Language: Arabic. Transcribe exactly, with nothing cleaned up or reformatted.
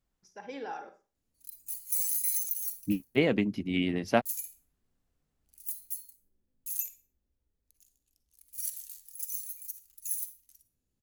مستحيل اعرف. ليه يا بنتي؟ دي دي سهلة.